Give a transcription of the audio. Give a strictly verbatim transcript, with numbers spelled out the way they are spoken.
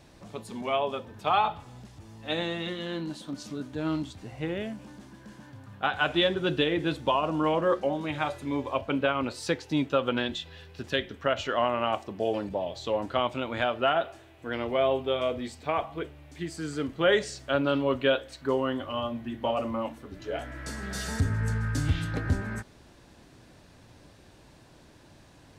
Put some weld at the top, and this one slid down just a hair. At the end of the day, this bottom rotor only has to move up and down a sixteenth of an inch to take the pressure on and off the bowling ball. So I'm confident we have that. We're gonna weld uh, these top pieces in place, and then we'll get going on the bottom mount for the jack.